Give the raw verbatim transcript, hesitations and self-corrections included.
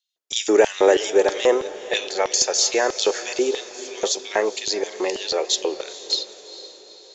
I durant l'alliberament, els alsacians oferiren flors blanques i vermelles als soldats.